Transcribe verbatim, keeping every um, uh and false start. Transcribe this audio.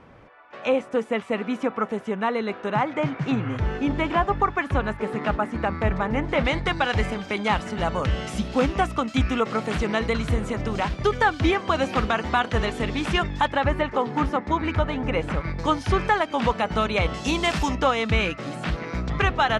Esto es el Servicio Profesional Electoral del I N E, integrado por personas que se capacitan permanentemente para desempeñar su labor. Si cuentas con título profesional de licenciatura, tú también puedes formar parte del servicio a través del concurso público de ingreso. Consulta la convocatoria en I N E punto M X. Prepárate